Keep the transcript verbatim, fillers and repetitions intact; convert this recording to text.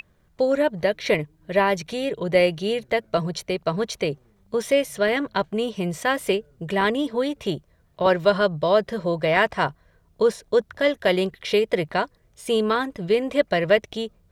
पूरब दक्षिण, राजगीर उदयगीर तक पहुँचते पहुँचते, उसे स्वयं अपनी हिंसा से, ग्लानि हुई थी, और वह बौद्ध हो गया था, उस उत्कल कलिंग क्षेत्र का, सीमांत विंध्य पर्वत की